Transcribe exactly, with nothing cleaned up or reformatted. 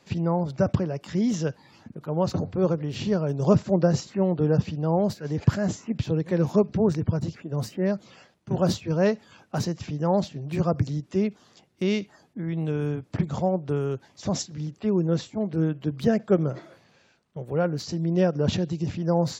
finance d'après la crise. Comment est-ce qu'on peut réfléchir à une refondation de la finance, à des principes sur lesquels reposent les pratiques financières pour assurer à cette finance une durabilité et une plus grande sensibilité aux notions de, de bien commun. Donc voilà le séminaire de la chaire éthique et finance